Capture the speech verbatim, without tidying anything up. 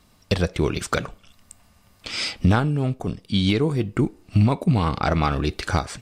irratti waliif galu. Naannoon kun yeroo hedduu maquma armaan olitti kaafne